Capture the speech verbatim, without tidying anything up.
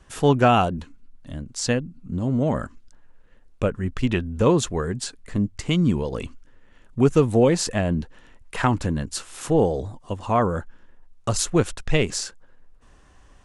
full God, and said no more, but repeated those words continually, with a voice and countenance full of horror, a swift pace,